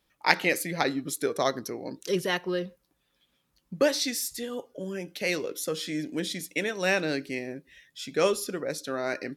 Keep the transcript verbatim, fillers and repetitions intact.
I can't see how you were still talking to him. Exactly. But she's still on Caleb. So she, when she's in Atlanta again, she goes to the restaurant and